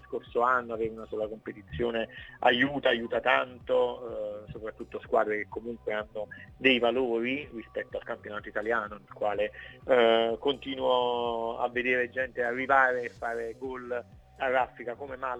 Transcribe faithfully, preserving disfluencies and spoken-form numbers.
scorso anno, avere una sola competizione aiuta, aiuta tanto, eh, soprattutto squadre che comunque hanno dei valori rispetto al campionato italiano, nel quale eh, continuo a vedere gente arrivare e fare gol a raffica come Mal